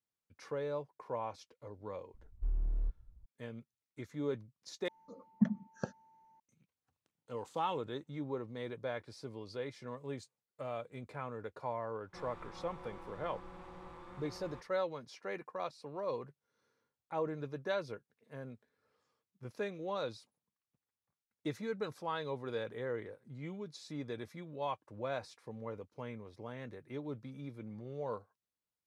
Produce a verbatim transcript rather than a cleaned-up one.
The trail crossed a road. And if you had stayed or followed it, you would have made it back to civilization, or at least uh, encountered a car or a truck or something for help. They said the trail went straight across the road out into the desert. And the thing was, if you had been flying over that area, you would see that if you walked west from where the plane was landed, it would be even more